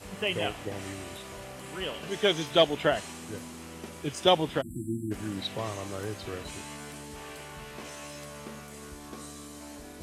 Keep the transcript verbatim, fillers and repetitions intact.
Say no. Really? Because it's double track. Yeah. It's double track. If you respond, I'm not interested.